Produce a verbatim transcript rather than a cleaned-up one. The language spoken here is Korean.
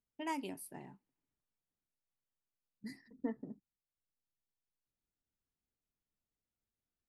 플락이었어요.